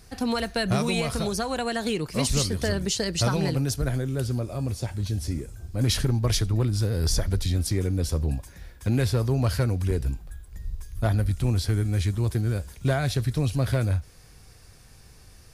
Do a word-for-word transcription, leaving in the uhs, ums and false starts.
ولا بهويات مزوره ولا غيره، كيفاش باش باش تعمل؟ هذوما بالنسبه لنا لازم الامر سحب الجنسيه، مانيش خير من برشا دول سحبت الجنسيه للناس هذوما. الناس هذوما خانوا بلادهم. احنا في تونس الناشد الوطني لا عاش في تونس ما خانها.